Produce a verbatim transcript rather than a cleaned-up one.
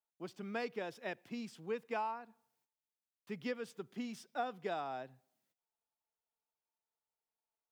was to make us at peace with God, to give us the peace of God,